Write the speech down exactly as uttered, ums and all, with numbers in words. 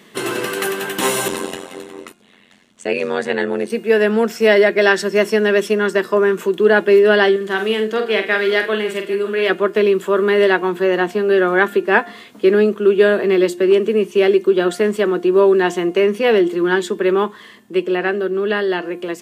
Seguimos en el municipio de Murcia, ya que la Asociación de Vecinos de Joven Futura ha pedido al Ayuntamiento que acabe ya con la incertidumbre y aporte el informe de la Confederación Hidrográfica, que no incluyó en el expediente inicial y cuya ausencia motivó una sentencia del Tribunal Supremo declarando nula la reclasificación.